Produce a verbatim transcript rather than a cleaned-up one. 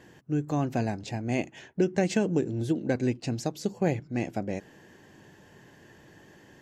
Nuôi con và làm cha mẹ được tài trợ bởi ứng dụng đặt lịch chăm sóc sức khỏe mẹ và bé.